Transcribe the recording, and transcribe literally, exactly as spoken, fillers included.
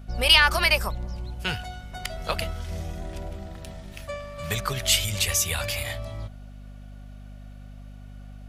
मेरी आंखों में देखो। हम्म, ओके। बिल्कुल झील जैसी आंखें हैं।